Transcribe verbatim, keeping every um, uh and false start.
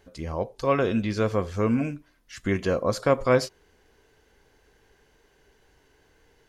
Die Hauptrolle in dieser Verfilmung spielt der Oscar-Preis